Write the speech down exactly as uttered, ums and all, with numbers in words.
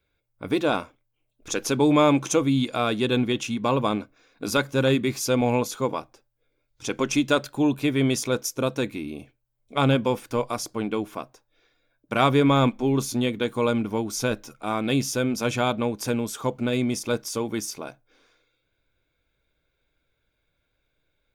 Vida, před sebou mám křoví a jeden větší balvan, za který bych se mohl schovat. Přepočítat kulky, vymyslet strategii. A nebo v to aspoň doufat. Právě mám puls někde kolem dvou set a nejsem za žádnou cenu schopnej myslet souvisle.